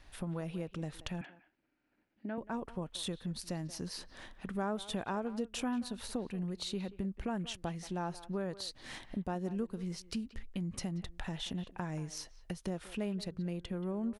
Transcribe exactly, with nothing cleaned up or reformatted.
from where he had left her. No outward circumstances had roused her out of the trance of thought in which she had been plunged by his last words and by the look of his deep, intent, passionate eyes, as their flames had made her own